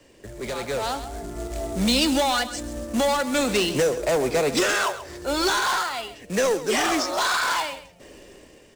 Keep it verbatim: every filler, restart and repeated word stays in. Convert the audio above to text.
We gotta go. Me want more movie. No, oh, we gotta go. You lie! No, the you movie's... lie!